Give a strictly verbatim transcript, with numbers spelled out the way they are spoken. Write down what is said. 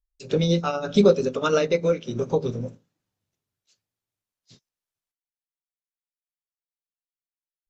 তুমি আহ, কি করতে চাও, তোমার লাইফে গোল কি, লক্ষ্য কি তোমার?